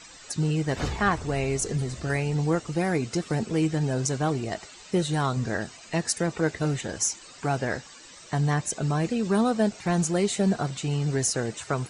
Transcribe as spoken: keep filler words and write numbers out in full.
me that the pathways in his brain work very differently than those of Elliot, his younger, extra precocious, brother. And that's a mighty relevant translation of gene research from